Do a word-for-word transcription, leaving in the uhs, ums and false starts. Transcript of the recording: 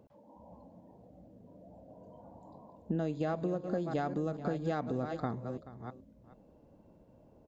Но яблоко, яблоко, яблоко.